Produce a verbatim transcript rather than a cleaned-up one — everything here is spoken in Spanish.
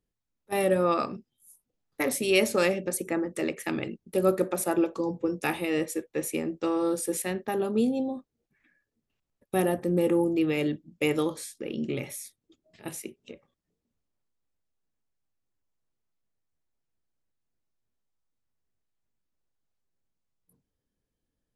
Pero, pero sí, eso es básicamente el examen. Tengo que pasarlo con un puntaje de setecientos sesenta lo mínimo para tener un nivel B dos de inglés. Así que,